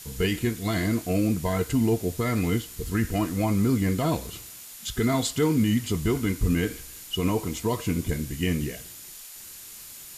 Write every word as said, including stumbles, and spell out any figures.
Vacant land owned by two local families for three point one million dollars. This canal still needs a building permit, so no construction can begin yet.